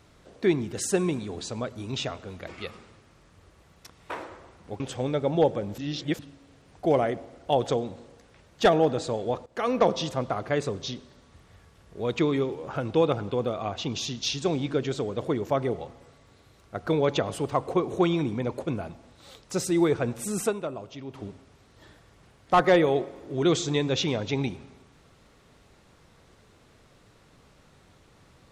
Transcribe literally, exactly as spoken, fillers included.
对你的生命有什么影响跟改变？我们从那个墨本一过来澳洲降落的时候，我刚到机场打开手机，我就有很多的很多的啊信息，其中一个就是我的会友发给我，啊跟我讲述他婚婚姻里面的困难。这是一位很资深的老基督徒，大概有五六十年的信仰经历。